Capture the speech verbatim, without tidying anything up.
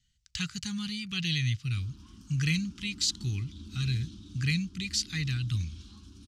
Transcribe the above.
थाखोथामारि बादायलायनायफोराव grand prix gold आरो grand prix आयदा दं।